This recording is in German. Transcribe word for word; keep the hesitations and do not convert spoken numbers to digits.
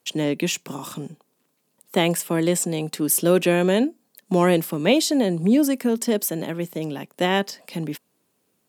schnell gesprochen. Thanks for listening to Slow German. More information and musical tips and everything like that can be